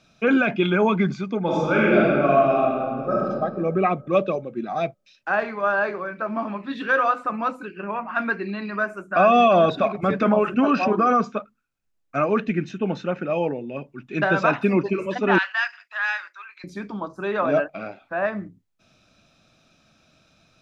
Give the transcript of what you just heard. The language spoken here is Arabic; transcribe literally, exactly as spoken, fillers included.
قال لك اللي هو جنسيته مصريه، انا ما ما دخلتش معاك اللي هو بيلعب دلوقتي او ما بيلعبش. ايوه ايوه، طب ما هو ما فيش غيره اصلا مصري غير هو محمد النني بس، بس عايزين اه نخش طب ما انت جنسيته ما مصريه قلتوش، وده الاول. انا است... انا قلت جنسيته مصريه في الاول والله، قلت ده انت انا سالتني بحسب قلت لي بتستنى مصري. على اللاعب بتاعي بتقول لي جنسيته مصريه ولا لا. لا، فاهم؟